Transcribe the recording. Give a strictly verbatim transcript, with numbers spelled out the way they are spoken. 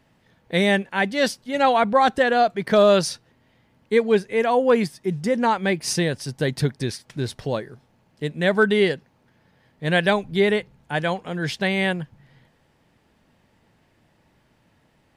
And I just, you know, I brought that up because it was, it always, it did not make sense that they took this, this player. It never did. And I don't get it. I don't understand.